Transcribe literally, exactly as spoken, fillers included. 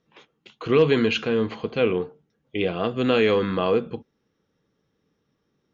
"Królowie mieszkają w hotelu, ja wynająłem mały pok..."